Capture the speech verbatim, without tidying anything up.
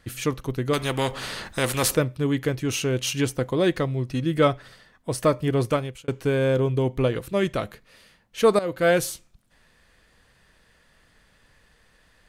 w środku tygodnia, bo w następny weekend już trzydziesta kolejka, Multiliga, ostatnie rozdanie przed rundą playoff. No i tak, środa L K S,